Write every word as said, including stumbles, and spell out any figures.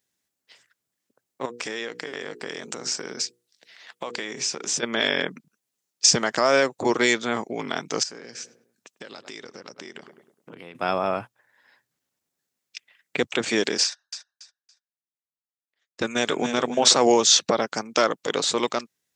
Ok, ok, ok. Entonces, ok, se se me, se me acaba de ocurrir una, entonces te la tiro, te la tiro. Ok, va, va, va. ¿Qué prefieres? ¿Tener una hermosa voz para cantar, pero solo cantar